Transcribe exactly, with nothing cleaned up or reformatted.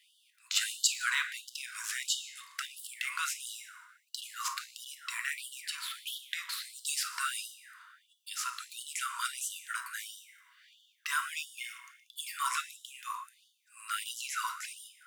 ज्यांची गाड्या असायची उत्तम फिटिंगच देण्याघेण्याच्या सुटसुटीत सुविधी सुद्धा असा दुकानीचा मालच सापडत नाही. त्यामुळे माझं कुटुंब नाईलाजाचं होतं.